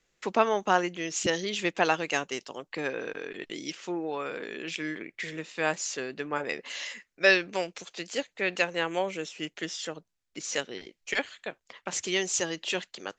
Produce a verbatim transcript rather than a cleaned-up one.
Faut pas m'en parler d'une série, je vais pas la regarder donc heu, il faut, heu, je le que je le fasse, heu, de moi-même. Bah, bon, pour te dire que dernièrement, je suis plus sur des séries turques, parce qu'il y a une série turque qui m'a